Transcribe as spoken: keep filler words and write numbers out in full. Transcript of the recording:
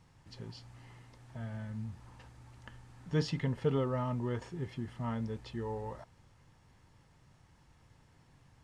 Um, this you can fiddle around with if you find that your